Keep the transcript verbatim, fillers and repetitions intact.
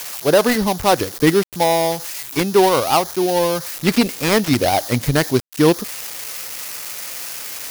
Whatever your home project, big or small, indoor or outdoor, you can Angie that and connect with skilled